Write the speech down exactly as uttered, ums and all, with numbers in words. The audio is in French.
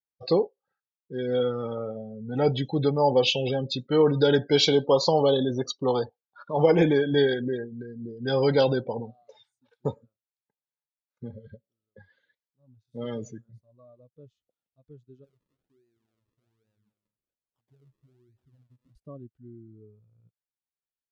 bateau. Et euh, mais là, du coup, demain, on va changer un petit peu. Au lieu d'aller pêcher les poissons, on va aller les explorer. On va aller les, les, les, les, les les regarder, pardon. Ah, c'est super ça. C'est super ça. Non, mais c'est Ouais, super c'est cool. intéressant. La, la pêche, la pêche déjà, je trouve que c'est, euh, je dirais que c'est l'un des passe-temps les plus, euh,